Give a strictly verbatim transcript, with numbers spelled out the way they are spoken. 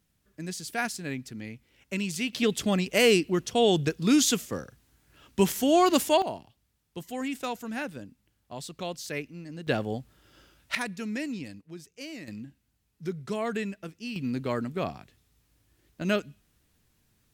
and this is fascinating to me, in Ezekiel twenty-eight, we're told that Lucifer, before the fall, before he fell from heaven, also called Satan and the devil, had dominion, was in the Garden of Eden, the Garden of God. Now note,